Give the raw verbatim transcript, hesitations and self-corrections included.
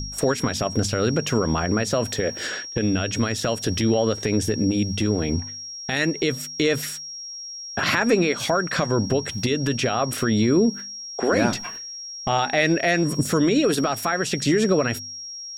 force myself necessarily, but to remind myself, to to nudge myself to do all the things that need doing. And if if having a hardcover book did the job for you, great. Yeah. Uh, and and for me, it was about five or six years ago when I